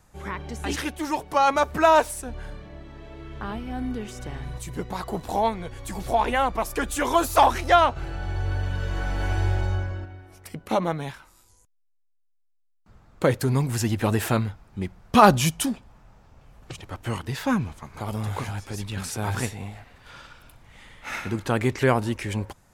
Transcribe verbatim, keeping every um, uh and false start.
Practicing. Elle serait toujours pas à ma place. I understand. Tu peux pas comprendre. Tu comprends rien parce que tu ressens rien. T'es pas ma mère. Pas étonnant que vous ayez peur des femmes. Mais pas du tout. Je n'ai pas peur des femmes. Enfin, pardon, j'aurais pas dû dire ça. C'est... Le docteur Gettler dit que je ne...